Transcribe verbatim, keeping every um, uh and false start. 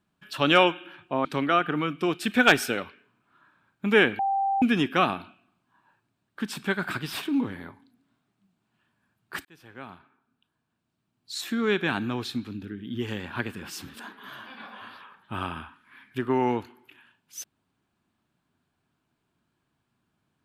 저녁던가 그러면 또 집회가 있어요. 근데 힘드니까 그 집회가 가기 싫은 거예요. 그때 제가 수요 예배 안 나오신 분들을 이해하게 되었습니다. 아, 그리고